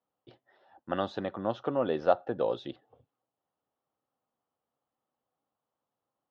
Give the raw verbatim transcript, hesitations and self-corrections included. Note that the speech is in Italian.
Ma non se ne conoscono le esatte dosi.